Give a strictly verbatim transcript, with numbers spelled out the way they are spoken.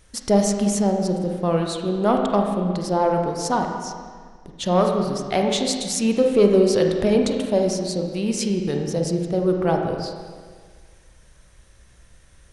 Dusky sons of the forest were not often desirable sights, but Charles was as anxious to see the feathers and painted faces of these heathens as if they were brothers.